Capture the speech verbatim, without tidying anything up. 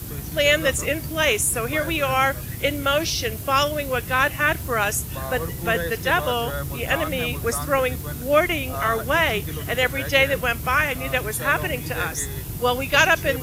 plan that's in place. So here we are in motion, following what God had for us, but but the devil, the enemy, was throwing thwarting our way, and every day that went by, I knew that was happening to us. Well, we got up in